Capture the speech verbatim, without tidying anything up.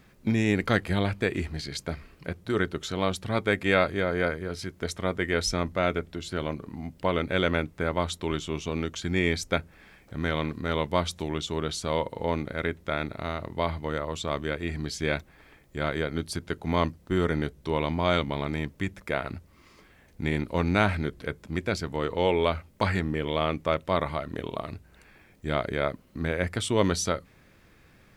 Niin, kaikkihan lähtee ihmisistä. Että yrityksellä on strategia ja, ja, ja sitten strategiassa on päätetty, siellä on paljon elementtejä, vastuullisuus on yksi niistä. Ja meillä on, meillä on vastuullisuudessa on, on erittäin äh, vahvoja, osaavia ihmisiä. Ja, ja nyt sitten kun mä oon pyörinyt tuolla maailmalla niin pitkään, niin on nähnyt, että mitä se voi olla pahimmillaan tai parhaimmillaan. Ja, ja me ehkä Suomessa